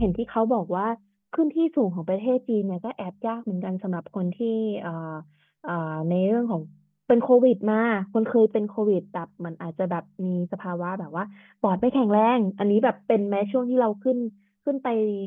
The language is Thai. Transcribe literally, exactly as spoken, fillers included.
เห็นที่เขาบอกว่าขึ้นที่สูงของประเทศจีนเนี่ยก็แอบยากเหมือนกันสำหรับคนที่เอ่อเอ่อในเรื่องของเป็นโควิดมาคนเคยเป็นโควิดแบบมันอาจจะแบบมีสภาวะแบบว่าปอดไม่แข็งแรงอันนี้แบบเป็นแม้ช่วงที่เราขึ้นขึ้นไป